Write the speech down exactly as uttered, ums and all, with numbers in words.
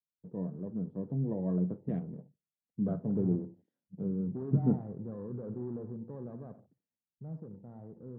ก่อนแล้วเหมือนเขาต้องรออะไรสักอย่างเนี่ยบาสต้องไปดูเออ อุ้ยได้เดี๋ยวเดี๋ยวดูเลยคุณต้นแล้วแบบน่าสนใจเออ